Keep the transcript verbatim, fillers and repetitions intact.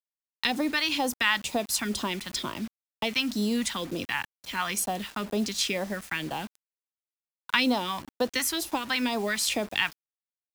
Everybody has bad trips from time to time. I think you told me that, Callie said, hoping to cheer her friend up. I know, but this was probably my worst trip ever.